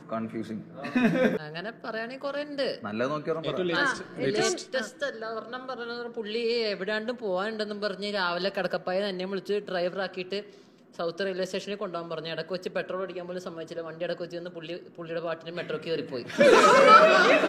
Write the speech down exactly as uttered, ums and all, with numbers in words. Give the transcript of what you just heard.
Confusing അങ്ങനെ പറയാണെങ്കിൽ കുറെ ഉണ്ട്. ലേറ്റസ്റ്റ് അല്ല ഒരെണ്ണം പറഞ്ഞ പുള്ളി എവിടാണ്ടും പോവാനുണ്ടെന്നും പറഞ്ഞ് രാവിലെ കിടക്കപ്പായ തന്നെ വിളിച്ച് ഡ്രൈവർ ആക്കിയിട്ട് സൗത്ത് റെയിൽവേ സ്റ്റേഷനിൽ കൊണ്ടുപോകാൻ പറഞ്ഞു. ഇടയ്ക്ക് വെച്ച് പെട്രോൾ അടിക്കാൻ പോലും സമ്മതിച്ചില്ല. വണ്ടി ഇടയ്ക്ക് വെച്ച് വന്ന് പുള്ളി പുള്ളിയുടെ പാട്ടിന് മെട്രോ കയറിപ്പോയി.